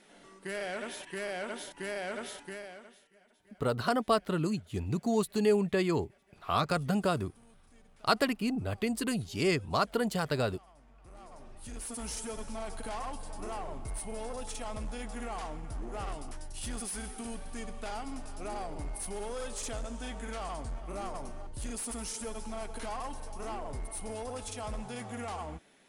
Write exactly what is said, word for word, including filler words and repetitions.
ప్రధాన పాత్రలు ఎందుకు వస్తూనే ఉంటాయో నాకర్థం కాదు. అతడికి నటించడం ఏమాత్రం చేతకాదు.